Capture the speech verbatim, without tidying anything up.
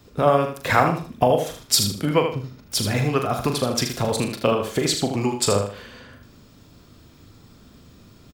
äh, kann auf z- über zweihundertachtundzwanzigtausend äh, Facebook-Nutzer